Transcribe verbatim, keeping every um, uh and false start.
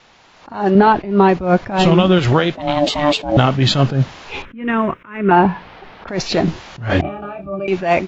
Uh, not in my book. So I'm, in other words, rape not be something? You know, I'm a Christian. Right. And I believe that